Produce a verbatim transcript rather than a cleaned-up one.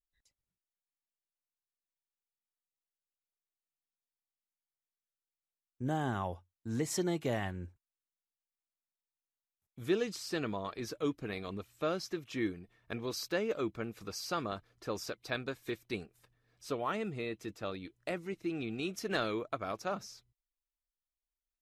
Now, listen again. Village Cinema is opening on the first of June and will stay open for the summer till September fifteenth. So I am here to tell you everything you need to know about us.